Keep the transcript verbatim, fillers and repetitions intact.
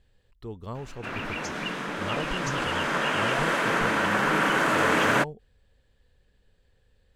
তো গাঁও শব্দ থেকে মারাঠি ভাষায়